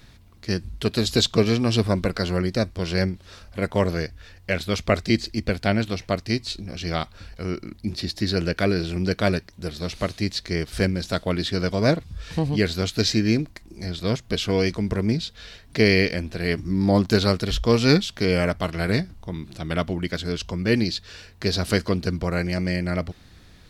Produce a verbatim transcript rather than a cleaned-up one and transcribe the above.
que totes aquestes coses no se fan per casualitat. Posem, recorde, els dos partits i per tant els dos partits, o sigui, el, insistís, el decàleg és un decàleg dels dos partits que fem esta coalició de govern uh-huh. i els dos decidim, els dos, P S O E i Compromís, que entre moltes altres coses que ara parlaré, com també la publicació dels convenis que s'ha fet contemporàniament a la